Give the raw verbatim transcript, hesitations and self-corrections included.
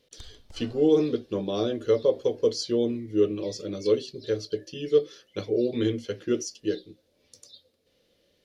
Figuren mit normalen Körperproportionen würden aus einer solchen Perspektive nach oben hin verkürzt wirken.